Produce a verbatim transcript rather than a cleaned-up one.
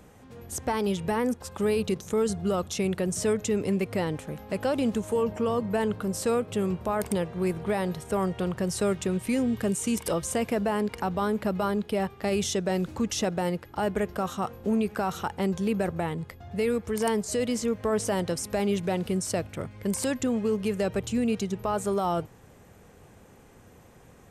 Spanish banks created first blockchain consortium in the country. According to Folklore Bank Consortium, partnered with Grant Thornton Consortium Film, consists of Seca Bank, Abanca Bankia, Caixa Bank, Caixa Bank, Ibercaja, Unicaja and Liberbank. They represent thirty-three percent of Spanish banking sector. Consortium will give the opportunity to puzzle out